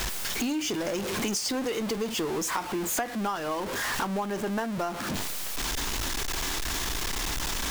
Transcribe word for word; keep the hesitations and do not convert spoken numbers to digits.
Usually, these two other individuals have been Fred Nile and one other member.